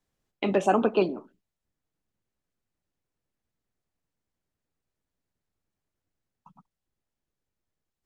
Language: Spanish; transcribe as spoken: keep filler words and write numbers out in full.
Empezaron pequeños.